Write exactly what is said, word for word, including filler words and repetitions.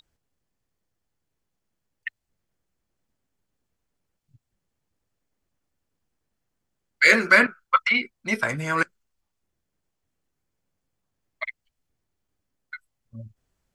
เป็นเป็นวันนี้นิสัยแมวเลย